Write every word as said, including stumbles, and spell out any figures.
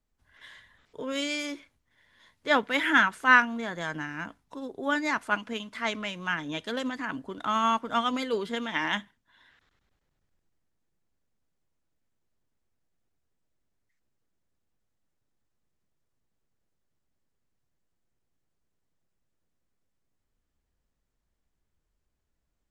อุ้ยเดี๋ยวไปหาฟังเดี๋ยวเดี๋ยวนะครูอ้วนอยากฟังเพลงไทยใหม่ๆไงก็เลยมาถามคุณอ้อคุณอ้อก็ไม่รู้ใช่ไหม